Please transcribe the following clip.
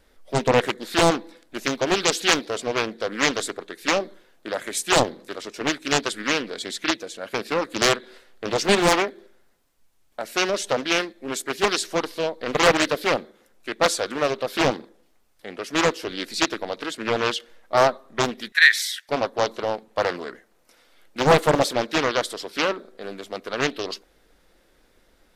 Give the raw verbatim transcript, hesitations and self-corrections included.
Junto a la ejecución de cinco mil doscientas noventa viviendas de protección y la gestión de las ocho mil quinientas viviendas inscritas en la agencia de alquiler, en dos mil nueve hacemos también un especial esfuerzo en rehabilitación, que pasa de una dotación en dos mil ocho de diecisiete coma tres millones a veintitrés coma cuatro para el nueve. De igual forma se mantiene el gasto social en el desmantelamiento de los